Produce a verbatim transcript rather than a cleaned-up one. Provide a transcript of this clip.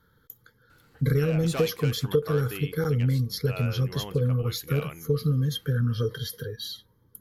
Realment és com si tota l'Àfrica, almenys la que nosaltres podem abastar, fos només per a nosaltres tres.